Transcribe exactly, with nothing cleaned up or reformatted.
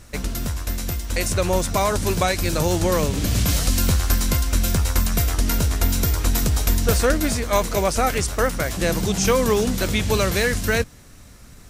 It's the most powerful bike in the whole world. The service of Kawasaki is perfect. They have a good showroom. The people are very friendly.